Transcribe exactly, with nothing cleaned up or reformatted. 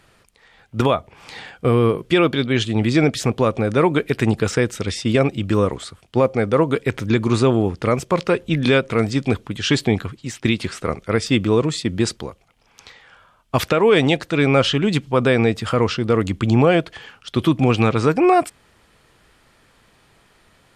Два. Первое предупреждение. Везде написано «платная дорога». Это не касается россиян и белорусов. Платная дорога – это для грузового транспорта и для транзитных путешественников из третьих стран. Россия и Белоруссия бесплатно. А второе, некоторые наши люди, попадая на эти хорошие дороги, понимают, что тут можно разогнаться,